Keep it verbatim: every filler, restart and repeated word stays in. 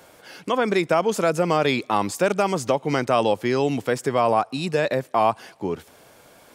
Novembrī tā būs redzama arī Amsterdamas dokumentālo filmu festivālā I D F A, kur